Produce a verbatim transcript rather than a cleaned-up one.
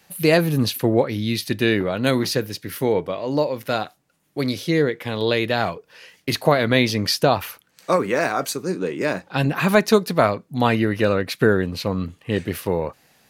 the evidence for what he used to do, I know we said this before, but a lot of that, when you hear it kind of laid out, is quite amazing stuff. Oh, yeah, absolutely, yeah. And have I talked about my Uri Geller experience on here before?